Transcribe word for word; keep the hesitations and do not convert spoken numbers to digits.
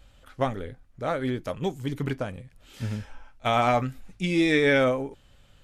в Англии, да, или там, ну, в Великобритании. Uh-huh. А, и